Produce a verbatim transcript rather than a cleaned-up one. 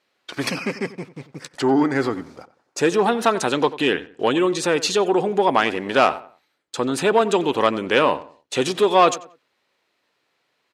좋은 해석입니다. 제주 환상 자전거길 원희룡 지사의 치적으로 홍보가 많이 됩니다. 저는 세 번 정도 돌았는데요. 제주도가